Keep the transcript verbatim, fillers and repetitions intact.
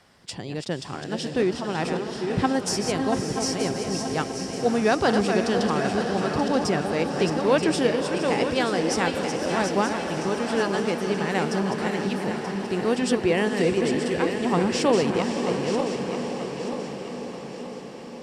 成一个正常人，但是对于他们来说，他们的起点跟我们的起点不一样。我们原本就是一个正常人，我们通过减肥，顶多就是改变了一下自己的外观，顶多就是能给自己买两件好看的衣服，顶多就是别人嘴里的一句啊，你好像瘦了一点，好牛。